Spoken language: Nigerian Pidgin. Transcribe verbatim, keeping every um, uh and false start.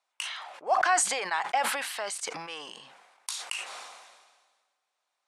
Workers' Day na every first May.